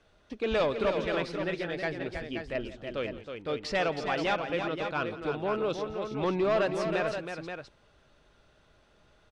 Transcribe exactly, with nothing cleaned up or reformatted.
Και λέω, ο τρόπος για να έχεις ενέργεια να κάνεις γυμναστική. Τέλος, αυτό είναι. Το ξέρω από παλιά, πρέπει να το κάνω. Και ο μόνος, η μόνη ώρα της ημέρας